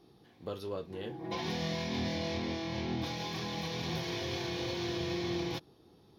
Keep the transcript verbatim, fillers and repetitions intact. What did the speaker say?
Bardzo ładnie.